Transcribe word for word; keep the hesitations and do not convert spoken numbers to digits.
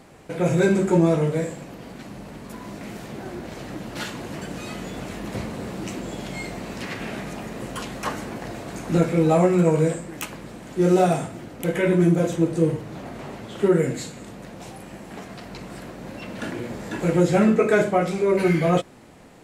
doctor സുരേന്ദ്രകുമാറുടെ doctor ಲಾವಣ್ಯರವರೇ, ಎಲ್ಲ academy members ಮತ್ತು students, doctor Sharan Prakash Patil ಅವರು ನಾನು ಭಾಳ